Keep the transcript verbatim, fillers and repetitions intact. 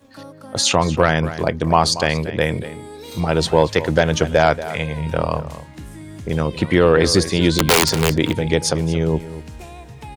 a strong brand like the Mustang, then you might as well take advantage of that and uh, you know, keep your existing user base and maybe even get some new